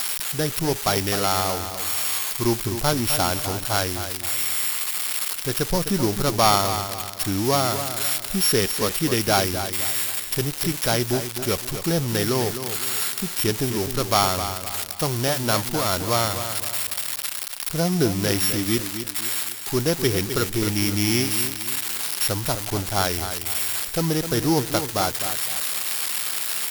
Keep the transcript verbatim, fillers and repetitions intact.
ได้ทั่วไปในลาวรวมถึงภาคอีสานของไทยแต่เฉพาะที่หลวงพระบางถือว่าพิเศษกว่าที่ใดๆชนิดที่ไกด์บุ๊กเกือบทุกเล่มในโลกที่เขียนถึงหลวงพระบางต้องแนะนำผู้อ่านว่าครั้งหนึ่งในชีวิตคุณได้ไปเห็นประเพณีนี้สำหรับคนไทยถ้าไม่ได้ไปร่วมตักบาตร